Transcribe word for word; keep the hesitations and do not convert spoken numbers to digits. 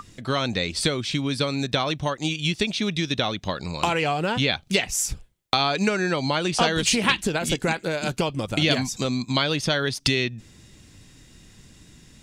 Grande. So she was on the Dolly Parton. You, you think she would do the Dolly Parton one? Ariana? Yeah. Yes. Uh, no, no, no. Miley Cyrus. Oh, she had to. That's a, grand, uh, a godmother. Yeah. Yes. M Miley Cyrus did